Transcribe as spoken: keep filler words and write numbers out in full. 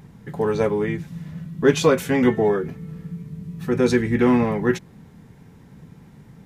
three quarters, I believe. Richlite fingerboard. For those of you who don't know, Rich